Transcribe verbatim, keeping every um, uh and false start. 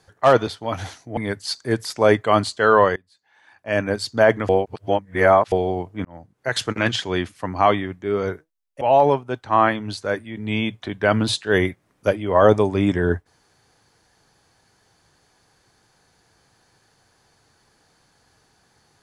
Are this one? It's it's like on steroids, and it's magnified, you know, exponentially from how you do it. All of the times that you need to demonstrate that you are the leader.